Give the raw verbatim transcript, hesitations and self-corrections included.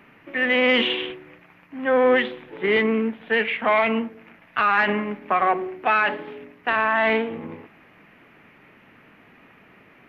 Nu sind sie schon an der Bastei.